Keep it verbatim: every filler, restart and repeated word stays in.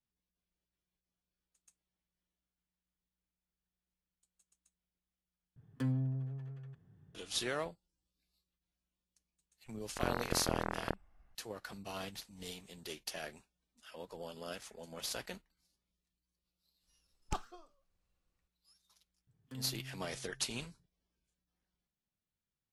Of zero, and we will finally assign that to our combined name and date tag. I will go online for one more second. You see M I thirteen,